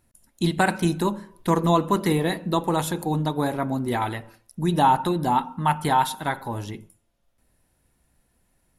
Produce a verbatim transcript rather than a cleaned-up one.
Il partito tornò al potere dopo la seconda guerra mondiale, guidato da Matyáš Rákosi.